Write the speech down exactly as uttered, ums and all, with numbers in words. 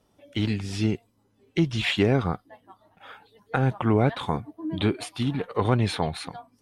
Ils y édifièrent un cloître de style Renaissance.